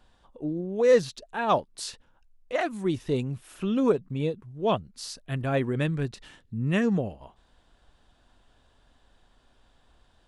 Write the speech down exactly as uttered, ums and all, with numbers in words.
whizzed out. Everything flew at me at once, and I remembered no more.